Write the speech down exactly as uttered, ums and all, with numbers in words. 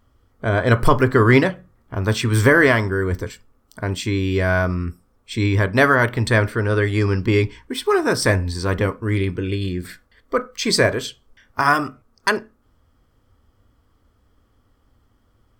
uh, in a public arena, and that she was very angry with it. And she um, she had never had contempt for another human being, which is one of those sentences I don't really believe. But she said it. Um, and